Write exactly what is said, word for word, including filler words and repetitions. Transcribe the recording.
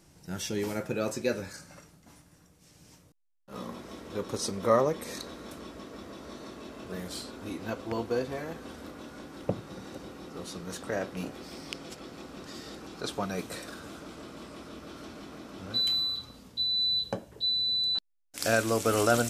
I'll show you when I put it all together. I'm gonna put some garlic. Things heating up a little bit here. Throw some of this crab meat. Just one egg. Right. Add a little bit of lemon